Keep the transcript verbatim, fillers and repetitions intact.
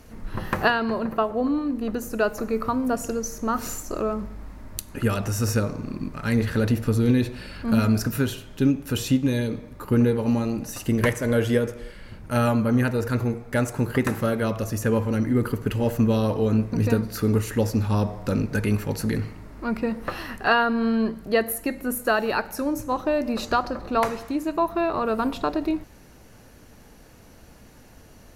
Ähm, und warum? Wie bist du dazu gekommen, dass du das machst? Oder? Ja, das ist ja eigentlich relativ persönlich. Mhm. Ähm, es gibt bestimmt verschiedene Gründe, warum man sich gegen rechts engagiert. Ähm, bei mir hat das ganz konkret den Fall gehabt, dass ich selber von einem Übergriff betroffen war und okay. mich dazu entschlossen habe, dann dagegen vorzugehen. Okay. Ähm, jetzt gibt es da die Aktionswoche, die startet, glaube ich, diese Woche, oder wann startet die?